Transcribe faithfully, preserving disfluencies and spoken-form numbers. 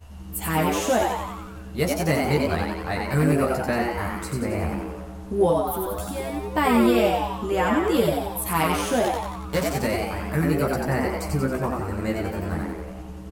才睡。Yesterday at midnight, I only got to bed at two a m 我昨天半夜两点才睡。Yesterday, I only got to bed at two o'clock in the middle of the night.